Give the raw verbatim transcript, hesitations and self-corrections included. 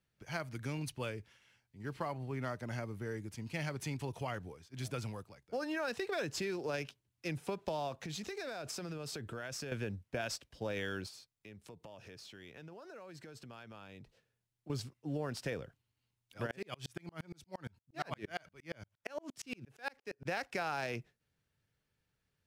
have the goons play, you're probably not going to have a very good team. You can't have a team full of choir boys. It just doesn't work like that. Well, you know, I think about it too, like in football, because you think about some of the most aggressive and best players in football history. And the one that always goes to my mind was Lawrence Taylor. Right? L T, I was just thinking about him this morning. Yeah, not like that, but yeah. L T, the fact that that guy